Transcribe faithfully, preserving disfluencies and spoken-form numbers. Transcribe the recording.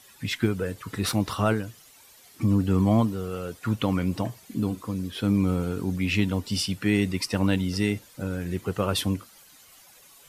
puisque bah, toutes les centrales nous demandent euh, tout en même temps. Donc nous sommes euh, obligés d'anticiper et d'externaliser euh, les préparations de